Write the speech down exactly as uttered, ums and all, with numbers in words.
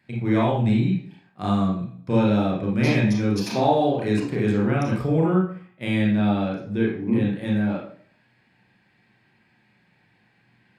think we all need. Um, but uh, but man, you know, the fall is is around the corner, and uh, the and and uh.